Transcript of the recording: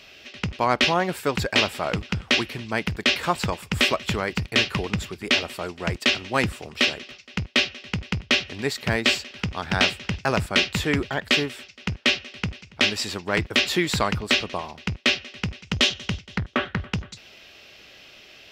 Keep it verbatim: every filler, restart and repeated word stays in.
By applying a filter L F O, we can make the cutoff fluctuate in accordance with the L F O rate and waveform shape. In this case, I have L F O two active, and this is a rate of two cycles per bar.